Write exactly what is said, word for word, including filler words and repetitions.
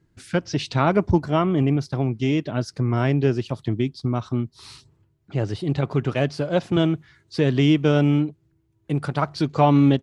vierzig-Tage-Programm, in dem es darum geht, als Gemeinde sich auf den Weg zu machen, ja, sich interkulturell zu öffnen, zu erleben, in Kontakt zu kommen mit